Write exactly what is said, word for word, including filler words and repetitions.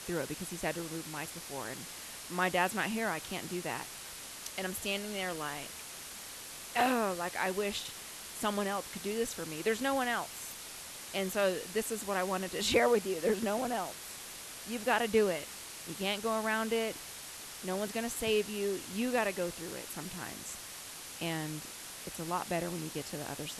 through it because he's had to remove mice before, and my dad's not here. I can't do that. And I'm standing there like, oh, like I wish someone else could do this for me. There's no one else. And so this is what I wanted to share with you. There's no one else. You've got to do it. You can't go around it. No one's going to save you. You got to go through it sometimes. And it's a lot better when you get to the other side.